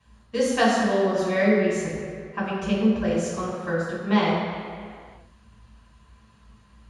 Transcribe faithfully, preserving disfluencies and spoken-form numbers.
This festival was very recent, having taken place on the first of May.